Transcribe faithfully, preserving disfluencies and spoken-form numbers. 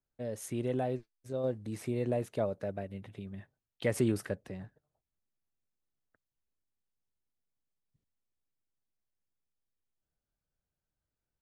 Serialised और डीसीरियलाइज क्या होता है बाइनरी ट्री में? कैसे यूज़ करते हैं?